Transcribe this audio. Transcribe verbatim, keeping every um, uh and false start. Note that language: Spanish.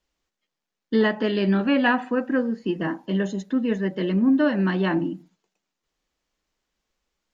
La telenovela fue producida en los estudios de Telemundo en Miami.